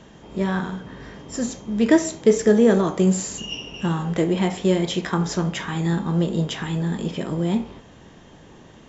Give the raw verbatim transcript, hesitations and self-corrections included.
Yeah, so it's because basically a lot of things um, that we have here actually comes from China or made in China if you're aware.